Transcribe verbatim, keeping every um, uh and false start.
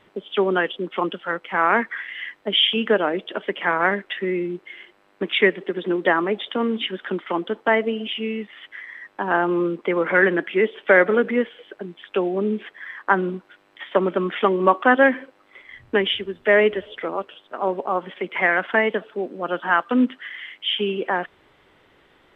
was thrown out in front of her car. As she got out of the car to make sure that there was no damage done, she was confronted by these youths. Um, they were hurling abuse, verbal abuse and stones, and some of them flung muck at her. Now, she was very distraught, obviously terrified of what had happened. She uh,